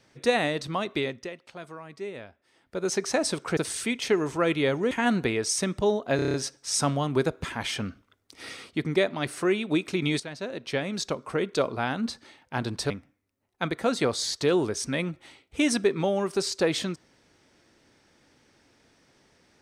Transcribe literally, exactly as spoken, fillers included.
Dead might be a dead clever idea, but the success of Chris, the future of radio can be as simple as someone with a passion. You can get my free weekly newsletter at james dot crid dot land, and until and because you're still listening, here's a bit more of the station.